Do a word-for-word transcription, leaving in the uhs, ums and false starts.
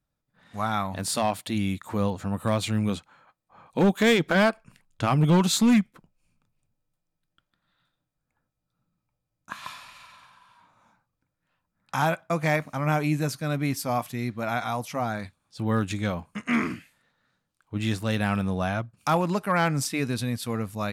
Wow. And Softy Quilt from across the room goes, "Okay, Pat, time to go to sleep." I okay. I don't know how easy that's going to be, Softy, but I, I'll try. So where would you go? Would you just lay down in the lab? I would look around and see if there's any sort of like